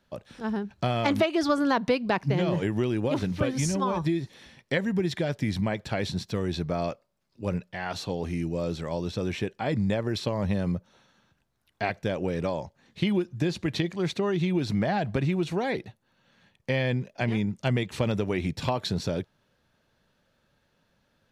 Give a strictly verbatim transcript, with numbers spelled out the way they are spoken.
Uh-huh. Um, and Vegas wasn't that big back then. No, it really wasn't. But you know small. what, dude? Everybody's got these Mike Tyson stories about what an asshole he was or all this other shit. I never saw him act that way at all. He was this particular story, he was mad, but he was right. And I yeah. mean, I make fun of the way he talks and stuff.